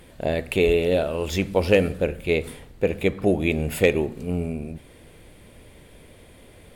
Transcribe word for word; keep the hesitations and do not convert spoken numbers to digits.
eh, que els hi posem perquè, perquè puguin fer-ho.